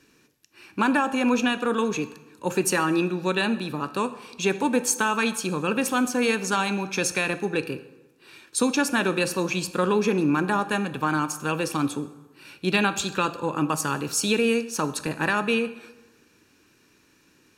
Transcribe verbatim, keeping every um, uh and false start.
Mandát je možné prodloužit. Oficiálním důvodem bývá to, že pobyt stávajícího velvyslance je v zájmu České republiky. V současné době slouží s prodlouženým mandátem dvanáct velvyslanců. Jde například o ambasády v Sýrii, Saúdské Arábii,